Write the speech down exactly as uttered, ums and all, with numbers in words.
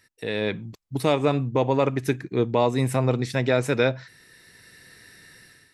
E, Bu tarzdan babalar bir tık e, bazı insanların işine gelse de